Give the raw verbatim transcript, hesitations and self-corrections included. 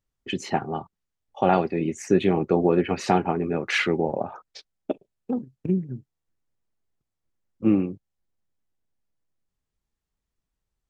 之前了。后来我就一次这种德国的这种香肠就没有吃过了。嗯嗯